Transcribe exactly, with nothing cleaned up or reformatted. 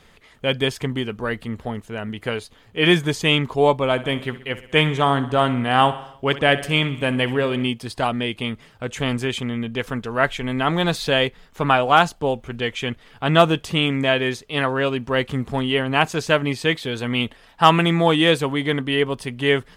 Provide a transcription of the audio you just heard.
that this can be the breaking point for them, because it is the same core, but I think if, if things aren't done now with that team, then they really need to stop making a transition in a different direction. And I'm going to say, for my last bold prediction, another team that is in a really breaking point year, and that's the seventy-sixers. I mean, how many more years are we going to be able to give